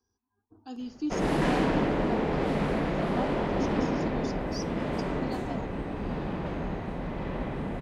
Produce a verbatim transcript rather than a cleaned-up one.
Edifici de planta quadrada format per tres cossos adossats, amb exterior lateral.